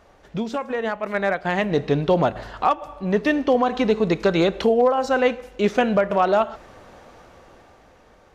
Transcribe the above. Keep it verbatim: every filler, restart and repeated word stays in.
दूसरा प्लेयर यहाँ पर मैंने रखा है नितिन तोमर। अब नितिन तोमर की देखो दिक्कत ये थोड़ा सा लाइक इफ एंड बट वाला